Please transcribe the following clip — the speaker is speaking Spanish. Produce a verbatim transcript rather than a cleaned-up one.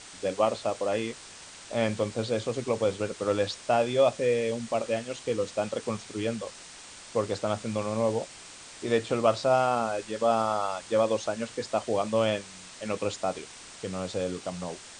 del Barça por ahí. Entonces eso sí que lo puedes ver, pero el estadio hace un par de años que lo están reconstruyendo porque están haciendo uno nuevo y de hecho el Barça lleva, lleva dos años que está jugando en, en otro estadio, que no es el Camp Nou.